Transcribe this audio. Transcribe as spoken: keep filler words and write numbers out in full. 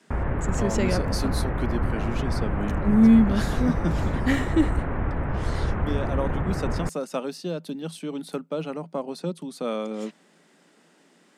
Ça, c'est aussi agréable. Ça, ce ne sont que des préjugés, ça, oui. Oui, bien sûr. Mais alors, du coup, ça tient, ça, ça réussit à tenir sur une seule page alors par recette ou ça...